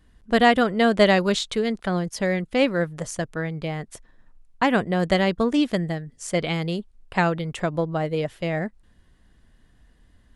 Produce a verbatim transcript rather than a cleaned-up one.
But I don't know that I wish to influence her in favor of the supper and dance. I don't know that I believe in them," said Annie, cowed and troubled by the affair.